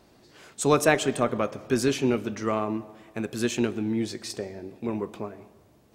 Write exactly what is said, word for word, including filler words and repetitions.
So let's actually talk about the position of the drum and the position of the music stand when we're playing.